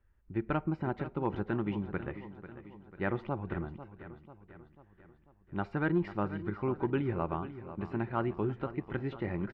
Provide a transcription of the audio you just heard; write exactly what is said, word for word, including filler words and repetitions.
Vypravme se na Čertovo břeteno v Jižních Brdech. Jaroslav Hodrment. Na severních svazích vrcholu Kobylí hlava, kde se nachází pozůstatky tvrziště Hengst,